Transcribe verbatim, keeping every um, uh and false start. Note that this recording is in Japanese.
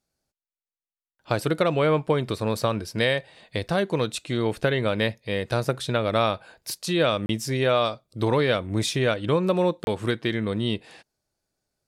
はい、それからもやもポイントそのさんですね。えー、太古の地球をふたりがね、えー、探索しながら土や水や泥や虫やいろんなものと触れているのに、